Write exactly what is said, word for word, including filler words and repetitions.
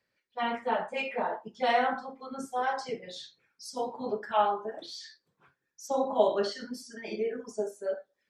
Plankten tekrar iki ayağın topuğunu sağa çevir. Sol kolu kaldır. Sol kol başının üstüne ileri uzasın.